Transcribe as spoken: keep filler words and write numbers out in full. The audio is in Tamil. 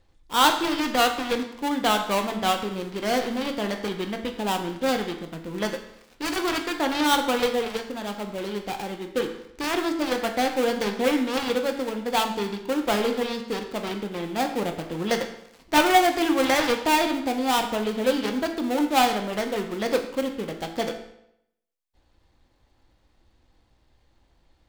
RTI dot in school dot government dot in என்கிற இணையதளத்தில் விண்ணப்பிக்கலாம் என்று அறிவிக்கப்பட்டுள்ளது. இதுகுறித்து தனியார் பள்ளிகள் இயக்குநரகம் வெளியிட்ட அறிவிப்பில் தேர்வு செய்யப்பட்ட குழந்தைகள் மே இருபத்தி ஒன்பதாம் தேதிக்குள் பள்ளிகளில் சேர்க்க வேண்டும் என கூறப்பட்டுள்ளது. தமிழகத்தில் உள்ள எட்டாயிரம் தனியார் பள்ளிகளில் எண்பத்தி மூன்றாயிரம் இடங்கள் உள்ளது குறிப்பிடத்தக்கது.